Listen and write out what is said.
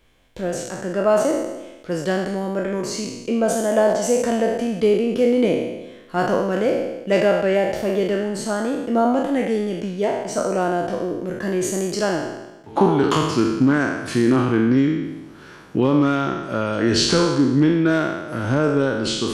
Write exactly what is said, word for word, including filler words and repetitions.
akka gabaase President Mohamed Morsi imma sana laalchisee kallattiin deebiin kennine haa ta'u malee laga Abbayyaatti fayyadamuun isaanii imaammata nageenya biyyaa isa olaanaa ta'uu mirkaneessanii jiran. كل قطرة ماء في نهر النيل وما يستوجب منا هذا الاستثمار